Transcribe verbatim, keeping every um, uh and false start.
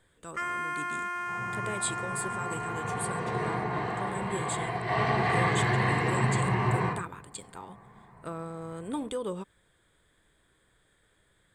到达目的地，他带起公司发给他的聚餐礼包、公安变身，还有小小的油压剪跟大把的剪刀。呃，弄丢的话。